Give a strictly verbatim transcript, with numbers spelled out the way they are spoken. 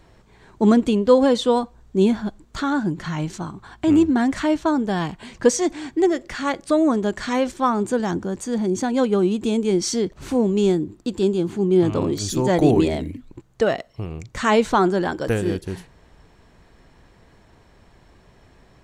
我们顶多会说你很他很开放，哎、欸，你蛮开放的哎、欸。可是那个开中文的开放这两个字很像，又有一点点是负面，一点点负面的东西在里面。嗯、对，嗯，开放这两个字。对对对